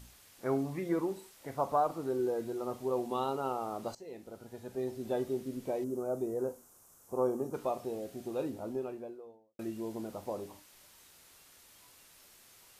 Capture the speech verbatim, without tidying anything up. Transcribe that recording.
è un virus che fa parte del, della natura umana da sempre, perché se pensi già ai tempi di Caino e Abele, probabilmente parte tutto da lì, almeno a livello religioso metaforico.